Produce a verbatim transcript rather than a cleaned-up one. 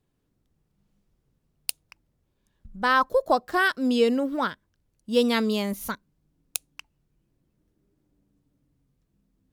Baako kɔka mmienu ho a, yenya mmiɛnsa.